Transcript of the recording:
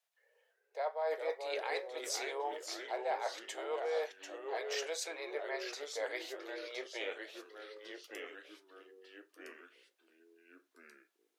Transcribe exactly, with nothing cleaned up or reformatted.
Dabei wird die Einbeziehung aller Akteure ein Schlüsselelement der Richtlinie bilden.